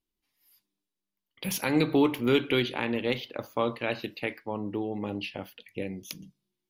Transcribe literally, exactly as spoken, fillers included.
Das Angebot wird durch eine recht erfolgreiche Taekwondo-Mannschaft ergänzt.